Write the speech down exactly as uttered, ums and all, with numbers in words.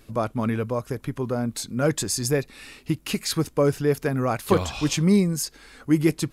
about Manie Libbok that people don't notice is that he kicks with both left and right foot, oh. which means we get to